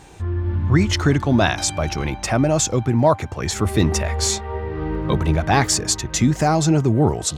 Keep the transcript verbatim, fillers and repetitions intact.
Reach critical mass by joining Temenos Open Marketplace for fintechs, opening up access to two thousand of the world's